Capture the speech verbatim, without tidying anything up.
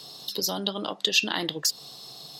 besonderen optischen Eindrucks.